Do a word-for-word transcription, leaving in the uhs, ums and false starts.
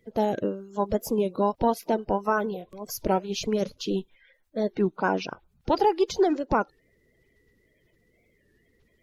te wobec niego postępowanie w sprawie śmierci piłkarza. Po tragicznym wypadku